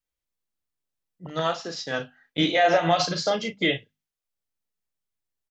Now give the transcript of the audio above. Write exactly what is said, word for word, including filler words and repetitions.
Nossa senhora. E, e as amostras são de quê?